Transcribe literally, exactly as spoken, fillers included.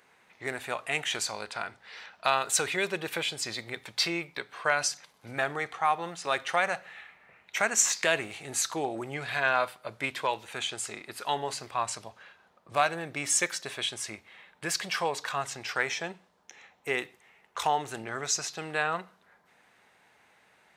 You're going to feel anxious all the time. Uh, so here are the deficiencies. You can get fatigued, depressed, memory problems. Like try to, try to study in school when you have a B twelve deficiency. It's almost impossible. Vitamin B six deficiency. This controls concentration. It calms the nervous system down.